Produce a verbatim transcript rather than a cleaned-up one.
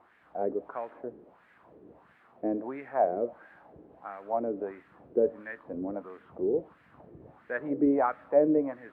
agriculture. And we have uh, one of the designation, one of those schools, that he be outstanding in his